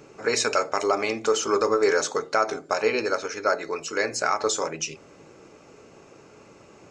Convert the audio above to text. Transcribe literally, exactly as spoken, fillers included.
Presa dal Parlamento solo dopo aver ascoltato il parere della società di consulenza Atos Origin.